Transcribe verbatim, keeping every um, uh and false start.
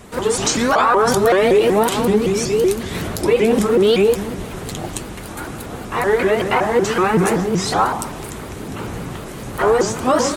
Just two hours away in Washington, D C, waiting for me. I heard it every time I stop. I was supposed to